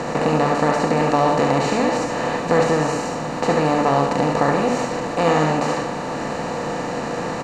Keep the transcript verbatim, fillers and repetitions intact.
female for us to be involved in issues versus to be involved in parties. And